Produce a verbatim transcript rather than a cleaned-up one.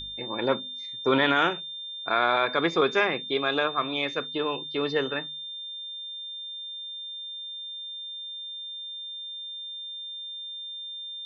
मतलब तूने ना आ, कभी सोचा है कि मतलब हम ये सब क्यों क्यों झेल रहे हैं?